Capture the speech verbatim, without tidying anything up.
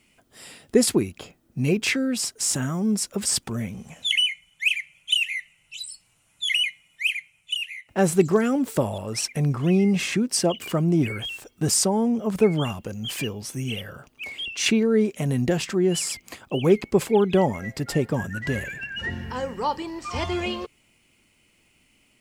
This week, nature's sounds of spring. As the ground thaws and green shoots up from the earth, the song of the robin fills the air. Cheery and industrious, awake before dawn to take on the day. A robin feathering